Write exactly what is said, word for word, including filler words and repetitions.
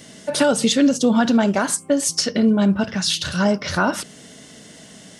Klaus, wie schön, dass du heute mein Gast bist in meinem Podcast Strahlkraft.